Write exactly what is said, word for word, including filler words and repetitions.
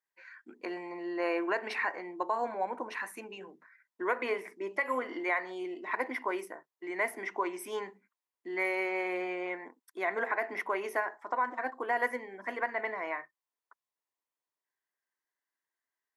إن الولاد مش ح... إن باباهم ومامتهم مش حاسين بيهم. الولاد بي- بيتجهوا ل- يعني لحاجات مش كويسة، لناس مش كويسين، ل... يعملوا حاجات مش كويسة. فطبعا دي حاجات كلها لازم نخلي بالنا منها يعني.